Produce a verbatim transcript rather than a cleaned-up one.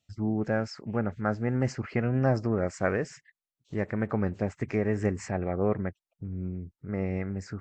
dudas, bueno, más bien me surgieron unas dudas, ¿sabes? Ya que me comentaste que eres del Salvador, me, mm, me, me,